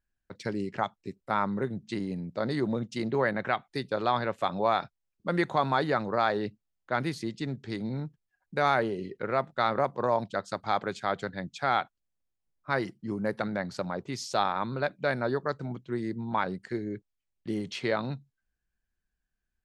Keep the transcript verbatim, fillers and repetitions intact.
พัชรีครับติดตามเรื่องจีนตอนนี้อยู่เมืองจีนด้วยนะครับที่จะเล่าให้เราฟังว่ามันมีความหมายอย่างไรการที่สีจิ้นผิงได้รับการรับรองจากสภาประชาชนแห่งชาติให้อยู่ในตำแหน่งสมัยที่สามและได้นายกรัฐมนตรีใหม่คือหลี่เฉียง